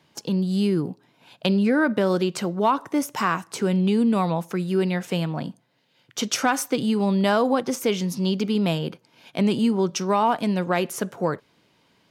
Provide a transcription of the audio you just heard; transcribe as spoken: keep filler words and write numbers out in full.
in you and your ability to walk this path to a new normal for you and your family, to trust that you will know what decisions need to be made and that you will draw in the right support.